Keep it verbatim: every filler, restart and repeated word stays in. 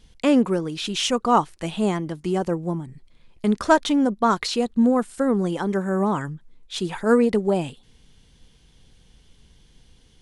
Angrily she shook off the hand of the other woman, and clutching the box yet more firmly under her arm, she hurried away.